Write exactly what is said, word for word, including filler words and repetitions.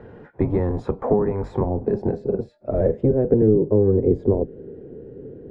begin supporting small businesses. Uh, if you happen to own a small